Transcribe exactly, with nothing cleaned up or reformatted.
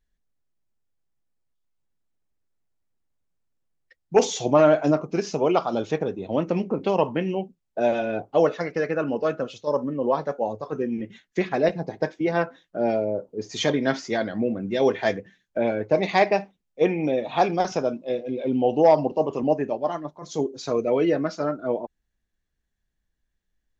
بص، هو انا انا كنت لسه بقول لك على الفكره دي. هو انت ممكن تهرب منه. آه، اول حاجه كده كده الموضوع انت مش هتهرب منه لوحدك، واعتقد ان في حالات هتحتاج فيها آه، استشاري نفسي يعني. عموما دي اول حاجه. آه، تاني حاجه، ان هل مثلا آه، الموضوع مرتبط، الماضي ده عباره عن افكار سو- سوداويه مثلا، او